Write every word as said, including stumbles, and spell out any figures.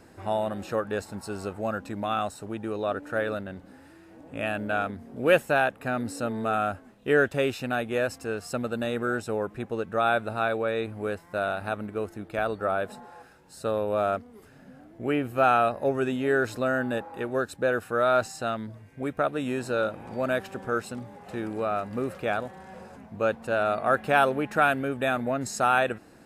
hauling them short distances of one or two miles, so we do a lot of trailing, and and um, with that comes some uh, irritation, I guess, to some of the neighbors or people that drive the highway with uh, having to go through cattle drives. So uh, we've uh, over the years learned that it works better for us. Um, we probably use a one extra person to uh, move cattle, but uh, our cattle, we try and move down one side of